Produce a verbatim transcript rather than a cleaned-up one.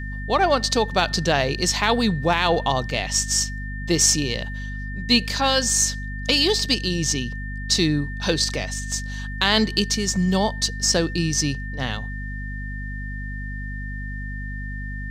What I want to talk about today is how we wow our guests this year, because it used to be easy to host guests, and it is not so easy now.